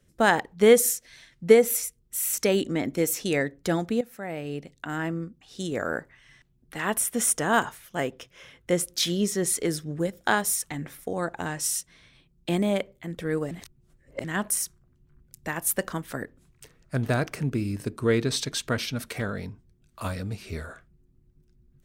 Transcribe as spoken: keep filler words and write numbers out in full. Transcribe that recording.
But this this statement, this here, don't be afraid, I'm here. That's the stuff. Like this Jesus is with us and for us in it and through it. And that's that's the comfort. And that can be the greatest expression of caring. I am here.